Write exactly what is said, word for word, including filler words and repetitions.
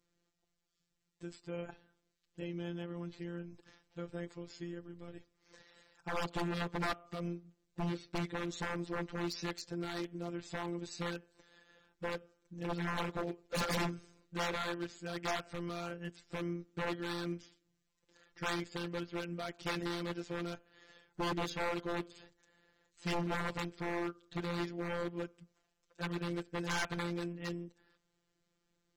Just, uh, amen, everyone's here, and so thankful to see everybody. I want to open up from the speak on Psalms one twenty-six tonight, another song of ascent. But there's an article um, that I, I got from, uh, it's from Billy Graham's Training Center, but it's written by Ken Ham. I just want to read this article. It seems relevant for today's world with everything that's been happening, and, and